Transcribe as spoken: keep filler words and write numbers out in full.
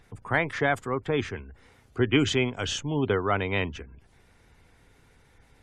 of crankshaft rotation, producing a smoother running engine.